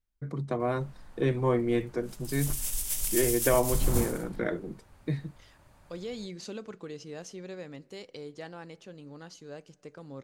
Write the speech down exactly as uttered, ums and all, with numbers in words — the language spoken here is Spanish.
reportaba eh, movimiento, entonces eh, daba mucho miedo realmente. Oye, y solo por curiosidad, sí brevemente, eh, ya no han hecho ninguna ciudad que esté como